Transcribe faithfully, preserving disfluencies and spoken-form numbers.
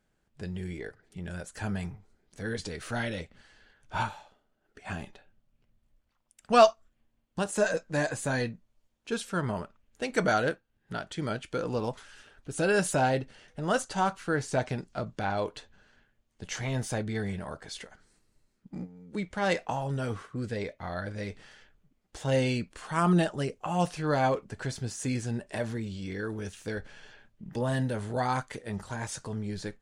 the new year. You know, that's coming Thursday, Friday. Oh, behind. Well, let's set that aside just for a moment. Think about it. Not too much, but a little. But set it aside, and let's talk for a second about the Trans-Siberian Orchestra. We probably all know who they are. They play prominently all throughout the Christmas season every year with their blend of rock and classical music